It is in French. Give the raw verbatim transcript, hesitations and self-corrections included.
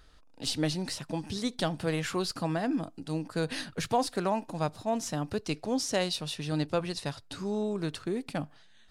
J'imagine que ça complique un peu les choses quand même. Donc, euh, je pense que l'angle qu'on va prendre, c'est un peu tes conseils sur le sujet. On n'est pas obligé de faire tout le truc.